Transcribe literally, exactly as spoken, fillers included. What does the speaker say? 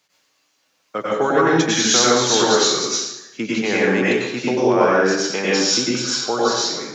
According to some sources, he can make people wise and speaks hoarsely.